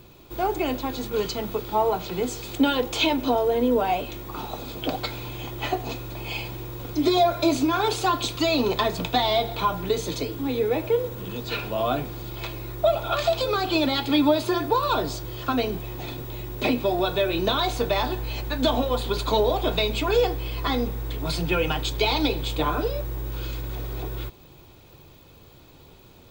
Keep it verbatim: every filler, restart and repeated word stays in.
No one's going to touch us with a ten-foot pole after this. Not a ten pole, anyway. Oh, look. There is no such thing as bad publicity. Oh, you reckon? It's a lie. Well, I think you're making it out to be worse than it was. I mean, people were very nice about it. The horse was caught eventually, and, and there wasn't very much damage done.